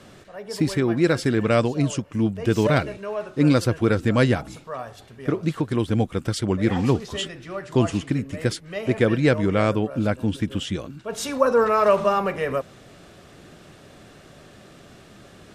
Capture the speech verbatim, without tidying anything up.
si se hubiera celebrado en su club de Doral, en las afueras de Miami. Pero dijo que los demócratas se volvieron locos con sus críticas de que habría violado la Constitución.